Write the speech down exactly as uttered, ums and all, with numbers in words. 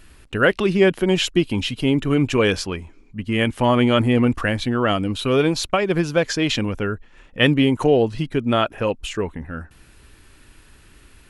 Directly he had finished speaking, she came to him joyously, began fawning on him and prancing around him, so that in spite of his vexation with her, and being cold, he could not help stroking her.